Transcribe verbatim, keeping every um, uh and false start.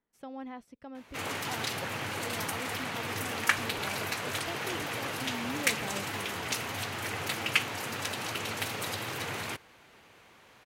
someone has to come and pick you up. So yeah, I was not always trying to do that, especially if you knew about it.